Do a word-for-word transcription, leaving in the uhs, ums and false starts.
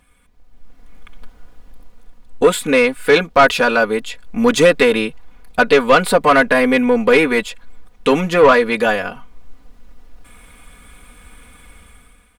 ਉਸ ਨੇ ਫਿਲਮ ਪਾਠਸ਼ਾਲਾ ਵਿੱਚ ਮੁਝੇ ਤੇਰੀ ਅਤੇ ones upon a time in Mumbai ਵਿੱਚ ਤੁਮ ਜੋ ਆਏ ਵੀ ਗਾਇਆ।